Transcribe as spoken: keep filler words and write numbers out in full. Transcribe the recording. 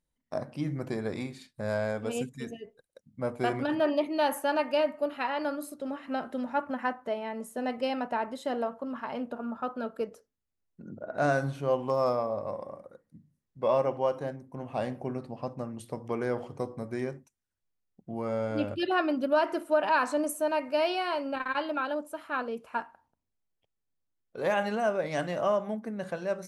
اكيد ما تقلقيش، آه بس انت ماشي كده. ما ت... ما ت... بتمنى ان احنا السنة الجاية نكون حققنا نص طموحنا طموحاتنا، حتى يعني السنة الجاية ما تعديش الا لو نكون محققين طموحاتنا وكده. آه ان شاء الله بأقرب وقت يعني نكونوا محققين كل طموحاتنا المستقبلية وخططنا ديت. و نكتبها من دلوقتي في ورقة عشان السنة الجاية نعلم علامة صح على اللي يتحقق. يعني لا بقى- يعني اه ممكن نخليها بس